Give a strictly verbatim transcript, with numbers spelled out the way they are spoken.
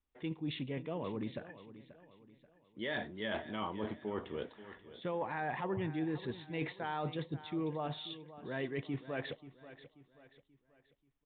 think we should get going. What do you say? Yeah, yeah. No, I'm looking forward to it. So uh, how we're going to do this is snake style, just the two of us, right? Ricky Flex.